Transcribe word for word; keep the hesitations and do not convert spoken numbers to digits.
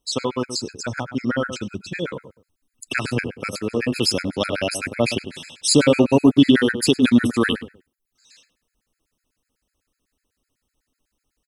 So it's, it's a happy marriage of the two. That's really interesting. I'm glad I asked the question. So what would be your tip number three?